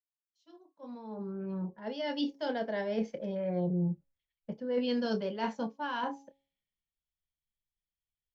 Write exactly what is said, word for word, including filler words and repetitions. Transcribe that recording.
Yo como mm, había visto la otra vez, em, estuve viendo The Last of Us,